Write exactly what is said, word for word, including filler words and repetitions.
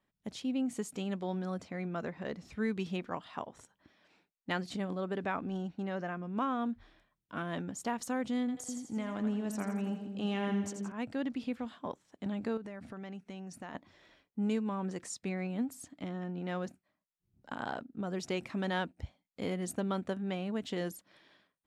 Achieving Sustainable Military Motherhood Through Behavioral Health. Now that you know a little bit about me, you know that I'm a mom. I'm a staff sergeant now in the U S Army, and I go to behavioral health, and I go there for many things that new moms experience. And, you know, with uh, Mother's Day coming up, it is the month of May, which is